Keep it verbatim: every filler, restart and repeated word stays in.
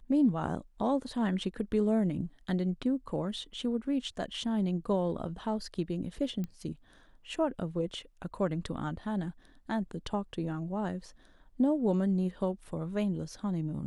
Meanwhile, all the time she could be learning, and in due course she would reach that shining goal of housekeeping efficiency, short of which, according to Aunt Hannah and the Talk to Young Wives, no woman need hope for a vainless honeymoon.